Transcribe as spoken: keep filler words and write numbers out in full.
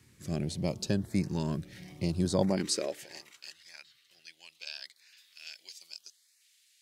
It was about ten feet long, and he was all by himself, and, and he had only one bag uh, with him at the